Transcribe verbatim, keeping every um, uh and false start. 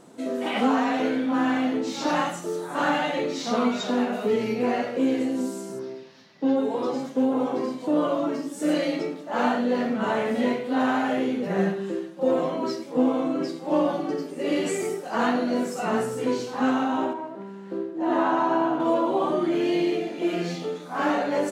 Weil mein Schatz ein Schornsteinfeger ist. Bunt, bunt, bunt sind alle meine Kleider. Bunt, bunt, bunt ist alles, was ich hab.